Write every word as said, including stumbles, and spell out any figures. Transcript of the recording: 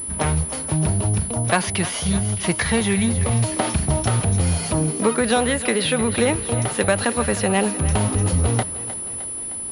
Parce que si, c'est très joli. Beaucoup de gens disent que les cheveux bouclés, c'est pas très professionnel.